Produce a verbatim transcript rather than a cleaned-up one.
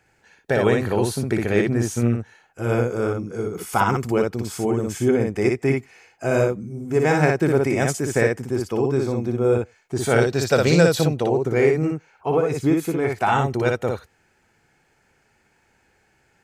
bei allen großen Begräbnissen äh, äh, verantwortungsvoll und führend tätig. Äh, wir werden heute über die ernste Seite des Todes und über das Verhältnis der Wiener zum Tod reden, aber es wird vielleicht da und dort auch